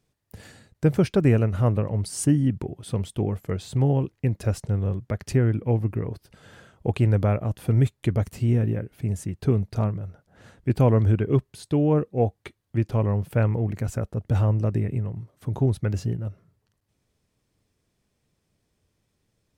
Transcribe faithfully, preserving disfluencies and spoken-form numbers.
Den första delen handlar om SIBO som står för Small Intestinal Bacterial Overgrowth och innebär att för mycket bakterier finns i tunntarmen. Vi talar om hur det uppstår och vi talar om fem olika sätt att behandla det inom funktionsmedicinen.